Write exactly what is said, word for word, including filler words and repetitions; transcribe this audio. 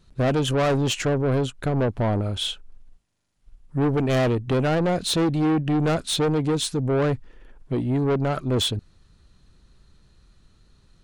That is why this trouble has come upon us." Reuben added, "Did I not say to you, do not sin against the boy? But you would not listen."